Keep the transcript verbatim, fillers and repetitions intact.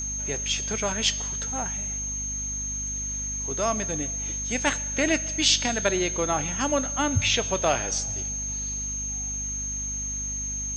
بیاد پیش تو راهش کوتاهه. خدا میدونه یه وقت دلت میشکنه برای یه گناهی، همون آن پیش خدا هستی.